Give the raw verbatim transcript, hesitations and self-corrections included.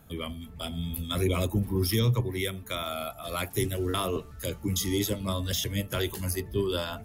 I vam, vam arribar a la conclusió que volíem que l'acte inaugural que coincidís amb el naixement, tal i com has dit tu, de,